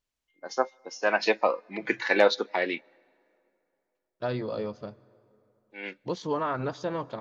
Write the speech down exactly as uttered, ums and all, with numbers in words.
للاسف، بس انا شايفها ممكن تخليها اسلوب حياه ليك. ايوه ايوه فاهم. مم. بص هو انا عن نفسي انا كان